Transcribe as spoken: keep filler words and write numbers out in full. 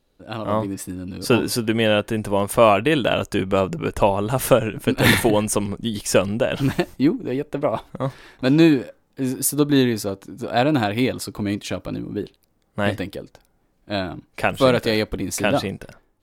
Han har ja. nu. Så, så du menar att det inte var en fördel där att du behövde betala för, för telefon som gick sönder? Nej, jo, det är jättebra. Ja. Men nu, så då blir det ju så att är den här hel så kommer jag inte köpa en ny mobil. Nej. Helt enkelt. Uh, Kanske för inte. Att jag är på din sida. Kanske inte.